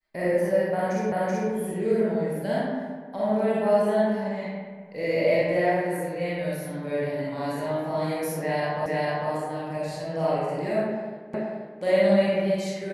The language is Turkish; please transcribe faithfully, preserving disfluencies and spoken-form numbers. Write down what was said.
Evet, evet, ben çok ben çok üzülüyorum o yüzden. Ama böyle bazen de hani e, evde eğer hazırlayamıyorsam, böyle hani malzemem falan yoksa veya, veya bazen arkadaşlarım davet ediyor. Dayanamayıp yine çıkıyorum.